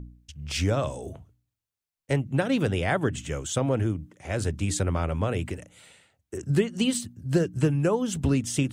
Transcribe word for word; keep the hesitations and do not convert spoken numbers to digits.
Joe, and not even the average Joe, someone who has a decent amount of money, could, the, these the the nosebleed seats